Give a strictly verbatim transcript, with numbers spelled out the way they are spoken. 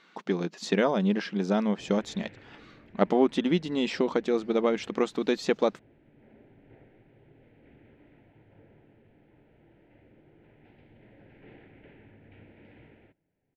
купила этот сериал, они решили заново все отснять. А по поводу телевидения еще хотелось бы добавить, что просто вот эти все платформы,